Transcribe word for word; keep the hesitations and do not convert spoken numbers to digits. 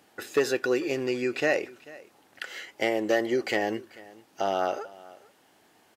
physically in the U K. And then you can uh,